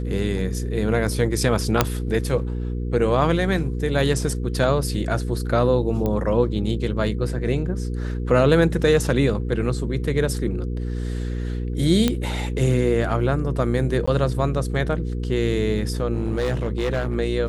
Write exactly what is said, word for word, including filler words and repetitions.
Es, es una canción que se llama Snuff. De hecho, probablemente la hayas escuchado si has buscado como rock y Nickelback y cosas gringas. Probablemente te haya salido, pero no supiste que era Slipknot. Y eh, hablando también de otras bandas metal que son medias rockeras, medio